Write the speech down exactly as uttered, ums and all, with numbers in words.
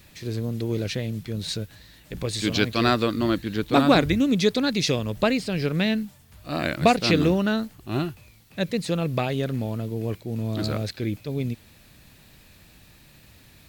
secondo voi la Champions e poi si più sono gettonato anche... nome più gettonato? Ma guardi, i nomi gettonati sono Paris Saint-Germain, ah, eh, Barcellona ah? e attenzione al Bayern Monaco, qualcuno esatto. ha scritto, quindi